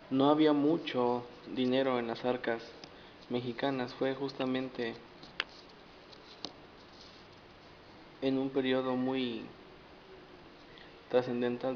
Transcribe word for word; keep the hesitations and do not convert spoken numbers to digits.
No había mucho dinero en las arcas mexicanas. Fue justamente en un periodo muy trascendental